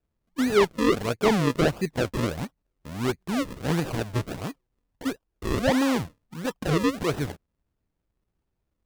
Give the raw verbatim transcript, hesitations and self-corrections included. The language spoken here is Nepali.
एक रकम निकासी प्रक्रिया ये की होने साध्य था कि रकम ये पहली प्रोसेस